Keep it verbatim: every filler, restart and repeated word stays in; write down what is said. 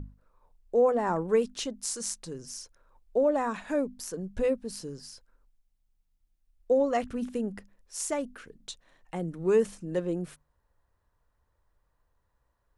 all our wretched sisters, all our hopes and purposes, all that we think sacred and worth living for.